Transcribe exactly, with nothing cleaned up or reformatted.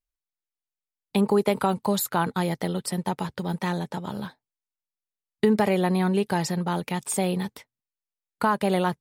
En kuitenkaan koskaan ajatellut sen tapahtuvan tällä tavalla. Ympärilläni on likaisen valkeat seinät. Kaakelilattia